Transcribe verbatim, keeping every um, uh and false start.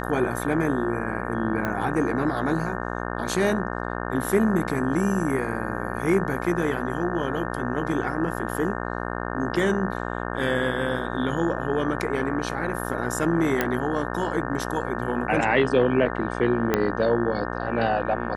والأفلام اللي عادل إمام عملها، عشان الفيلم كان ليه هيبة كده. يعني هو را- كان راجل أعمى في الفيلم، وكان آه، اللي هو هو ما كان- يعني مش عارف أسمي، يعني هو قائد مش قائد، هو ما انا كانش عايز اقول لك الفيلم دوت انا لما